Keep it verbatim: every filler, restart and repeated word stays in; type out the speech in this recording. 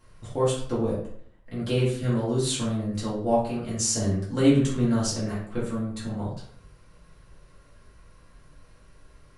the horse with the whip, and gave him a loose rein until walking in sin lay between us and that quivering tumult.